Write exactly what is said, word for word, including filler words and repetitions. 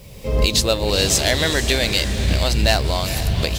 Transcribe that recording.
each level is. I remember doing it, it wasn't that long, but